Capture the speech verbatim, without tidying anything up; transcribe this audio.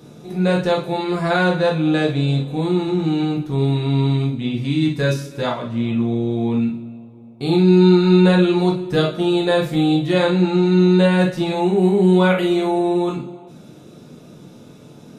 زينتكم هذا الذي كنتم به تستعجلون إن المتقين في جنات وعيون